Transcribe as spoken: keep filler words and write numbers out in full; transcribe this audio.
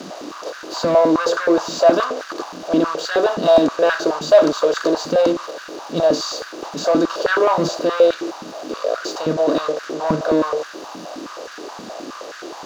So let's go with seven, minimum seven, and maximum seven. So it's going to stay in a, so the camera will stay stable and won't go